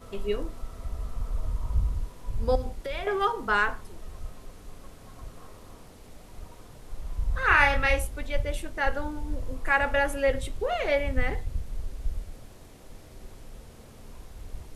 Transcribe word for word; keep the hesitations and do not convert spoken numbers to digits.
Viu? Monteiro Lobato. Ah, mas podia ter chutado um, um cara brasileiro tipo ele, né?